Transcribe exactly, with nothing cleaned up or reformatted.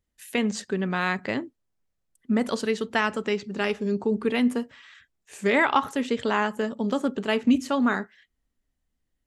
fans kunnen maken. Met als resultaat dat deze bedrijven hun concurrenten ver achter zich laten, omdat het bedrijf niet zomaar